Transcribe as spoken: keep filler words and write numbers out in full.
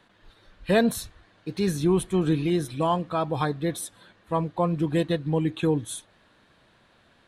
Hence, it is used to release long carbohydrates from conjugated molecules.